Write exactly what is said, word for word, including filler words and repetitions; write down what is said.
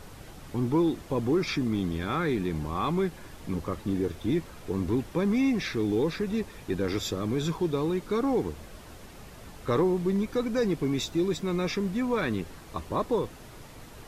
Он был побольше меня или мамы, но, как ни верти, он был поменьше лошади и даже самой захудалой коровы. Корова бы никогда не поместилась на нашем диване, а папа